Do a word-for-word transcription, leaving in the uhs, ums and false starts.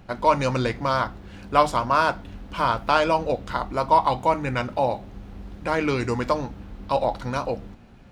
ก้อนเนื้อมันเล็กมากเราสามารถผ่าใต้ร่องอกครับแล้วก็เอาก้อนเนื้อนั้นออกได้เลยโดยไม่ต้องเอาออกทางหน้าอก